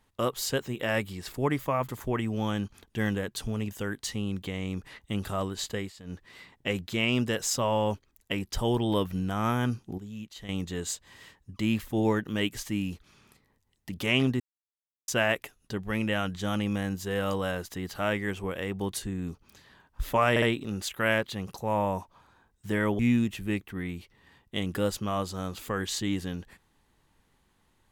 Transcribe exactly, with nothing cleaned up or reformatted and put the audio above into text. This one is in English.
upset the Aggies forty-five to forty-one during that twenty thirteen game in College Station, a game that saw a total of nine lead changes. Dee Ford makes the the game sack to bring down Johnny Manziel as the Tigers were able to fight and scratch and claw their huge victory in Gus Malzahn's first season.